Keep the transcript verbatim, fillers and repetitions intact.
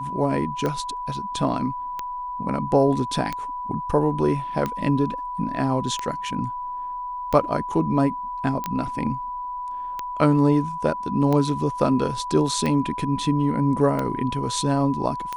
way just at a time when a bold attack would probably have ended in our destruction. But I could make out nothing, only that the noise of the thunder still seemed to continue and grow into a sound like a